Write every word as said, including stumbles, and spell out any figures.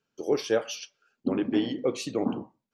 recherche dans les pays occidentaux.